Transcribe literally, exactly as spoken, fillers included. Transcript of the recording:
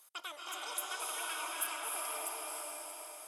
Per tant,